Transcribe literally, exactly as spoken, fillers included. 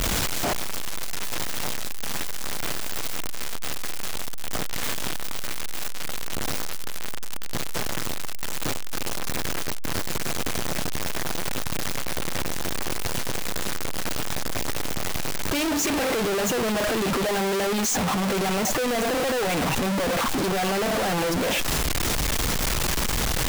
Sí, porque yo la segunda película no me la he visto, aunque ya me estoy viendo, pero bueno, no importa, igual no la podemos ver.